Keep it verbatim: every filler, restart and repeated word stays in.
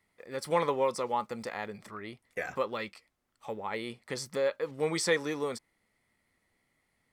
That's one of the worlds I want them to add in three. Yeah. But, like, Hawaii. Because the when we say Lilo and